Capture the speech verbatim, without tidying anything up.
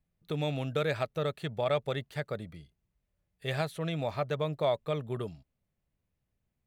ତୁମ ମୁଣ୍ଡରେ ହାତ ରଖି ବର ପରୀକ୍ଷା କରିବି, ଏହା ଶୁଣି ମହାଦେବଙ୍କ ଅକଲ୍ ଗୁଡୁମ୍ ।